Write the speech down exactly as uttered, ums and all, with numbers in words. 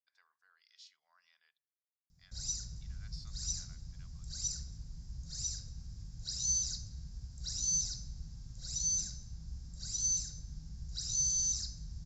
that they were very issue oriented, and you know that's something that I've been able to do.